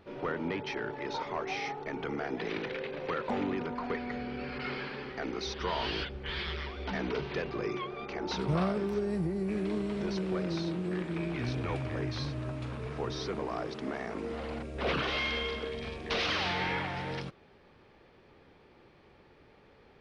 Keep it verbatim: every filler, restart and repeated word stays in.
where nature is harsh and demanding, where only the quick and the strong and the deadly can survive. This place is no place for civilized man.